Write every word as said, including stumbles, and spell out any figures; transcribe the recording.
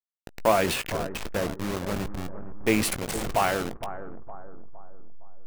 surprised that we were going to be faced with fire.